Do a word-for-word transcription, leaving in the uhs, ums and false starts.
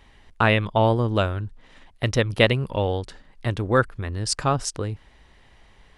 I am all alone, and am getting old, and a workman is costly.